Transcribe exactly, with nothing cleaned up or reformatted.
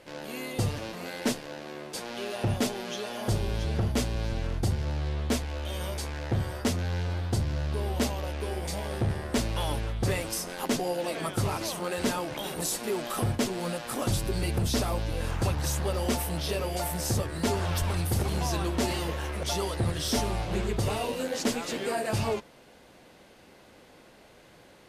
Like my clock's running out, and still come through in a clutch to make them shout. Wipe the sweat off and jet off and something new. Twenty threes in the wheel, and Jordan on the shoe. When you're ballin' in the street, you gotta hope.